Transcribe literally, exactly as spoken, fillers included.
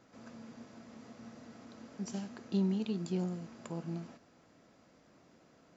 зак и мири делают порно